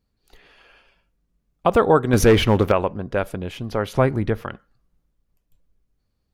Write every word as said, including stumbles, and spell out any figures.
Other organizational development definitions are slightly different.